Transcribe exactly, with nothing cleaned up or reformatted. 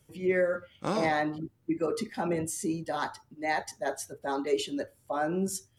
year. Oh. And you go to come in see dot net. That's the foundation that funds